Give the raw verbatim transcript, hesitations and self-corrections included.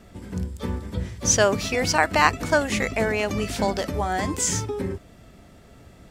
So here's our back closure area. We fold it once,